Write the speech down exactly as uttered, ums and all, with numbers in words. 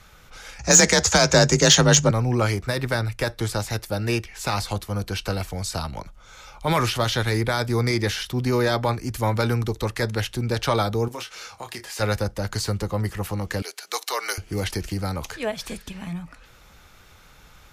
Ezeket feltehetik es em es-ben a nulla hét negyven kétszázhetvennégy százhatvanötös telefonszámon. A Marosvásárhelyi Rádió négyes stúdiójában itt van velünk dr. Kedves Tünde, családorvos, akit szeretettel köszöntök a mikrofonok előtt. Doktornő, jó estét kívánok! Jó estét kívánok!